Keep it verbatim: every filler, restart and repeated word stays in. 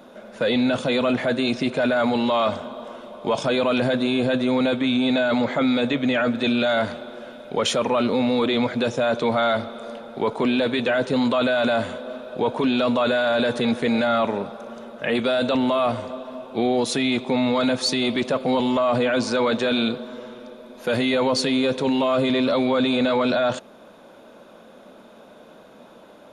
فإن خير الحديث كلام الله، وخير الهدي هدي نبينا محمد بن عبد الله، وشر الأمور محدثاتها، وكل بدعة ضلالة، وكل ضلالة في النار. عباد الله، أوصيكم ونفسي بتقوى الله عز وجل، فهي وصية الله للأولين والآخرين.